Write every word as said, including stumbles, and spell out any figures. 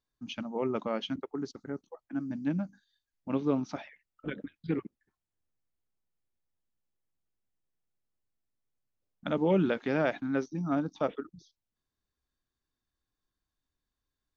مش انا بقول لك، عشان انت كل سفريه تروح تنام مننا ونفضل نصحي لك ننزل. انا بقول لك لا، احنا نازلين هندفع فلوس.